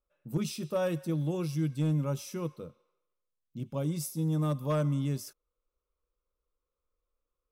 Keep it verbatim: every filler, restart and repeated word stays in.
Вы считаете ложью день расчета, и поистине над вами есть